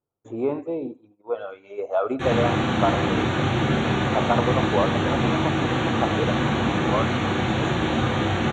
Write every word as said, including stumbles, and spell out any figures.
siguiente y, y bueno, y desde ahorita ya tratar de sacar buenos jugadores, que no tenemos muchas canteras, jugadores